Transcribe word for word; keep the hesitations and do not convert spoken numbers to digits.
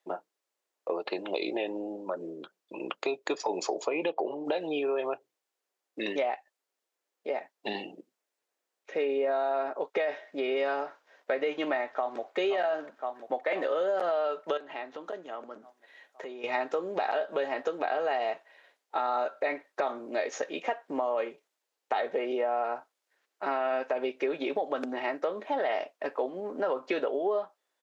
mà ừ, thì nghĩ nên mình cái cái phần phụ phí đó cũng đáng nhiêu em ơi. Ừ. Dạ dạ ừ. Thì uh, ok vậy uh, vậy đi, nhưng mà còn một cái uh, còn một, một cái nữa uh, bên Hà Tuấn có nhờ mình, thì Hà Tuấn bảo bên Hà Tuấn bảo là uh, đang cần nghệ sĩ khách mời, tại vì uh, uh, tại vì kiểu diễn một mình Hà Tuấn khá là uh, cũng nó vẫn chưa đủ